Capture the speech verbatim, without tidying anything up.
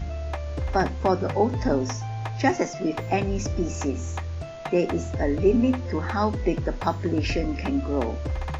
But for the otters, just as with any species, there is a limit to how big the population can grow.